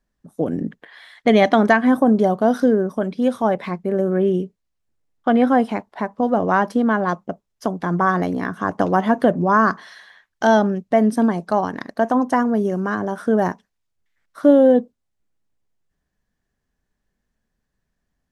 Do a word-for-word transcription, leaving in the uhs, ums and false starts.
คนแต่เนี้ยต้องจ้างให้คนเดียวก็คือคนที่คอยแพ็คเดลิเวอรี่คนที่คอยแพ็คแพ็คพวกแบบว่าที่มารับแบบส่งตามบ้านอะไรเงี้ยค่ะแต่ว่าถ้าเกิดว่าเอ่อเป็นสมัยก่อนอ่ะก็ต้องจ้างมาเยอะมากแล้วคือแบบคือ